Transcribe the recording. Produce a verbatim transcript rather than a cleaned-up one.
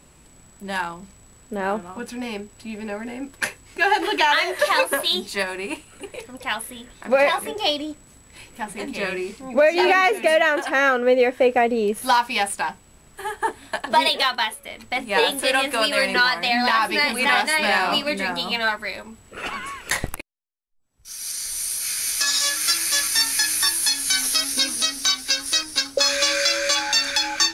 No. No? What's her name? Do you even know her name? Go ahead and look at it. I'm Kelsey. Jody. I'm Kelsey. I'm Where, Kelsey and Katie. Kelsey and, and Jody. Where do you guys go downtown with your fake I Ds? La Fiesta. But it got busted. The yeah, thing so is, we, we were anymore. not there last nah, night. We, night, night. No, we were drinking no. in our room.